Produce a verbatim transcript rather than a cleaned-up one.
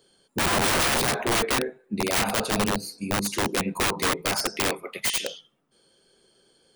Now, when it is activated, the alpha channel is used to encode the opacity of a texture.